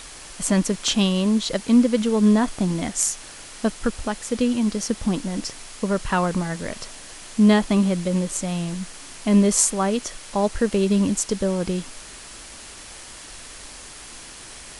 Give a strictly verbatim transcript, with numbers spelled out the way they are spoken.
a sense of change, of individual nothingness, of perplexity and disappointment overpowered Margaret. Nothing had been the same, and this slight, all-pervading instability